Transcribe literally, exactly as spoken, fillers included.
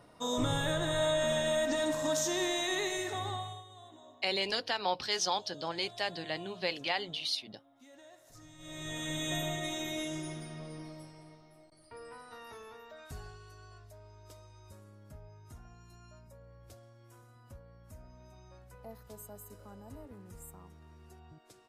Elle est notamment présente dans l'État de la Nouvelle-Galles du Sud. اختصاصی کانال رنیسان